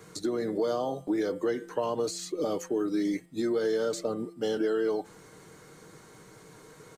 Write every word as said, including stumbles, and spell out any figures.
It's doing well. We have great promise uh, for the U A S unmanned aerial